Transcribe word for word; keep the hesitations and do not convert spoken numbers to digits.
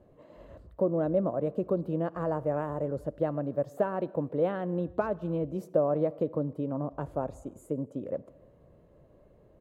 con una memoria che continua a lavorare, lo sappiamo, anniversari, compleanni, pagine di storia che continuano a farsi sentire.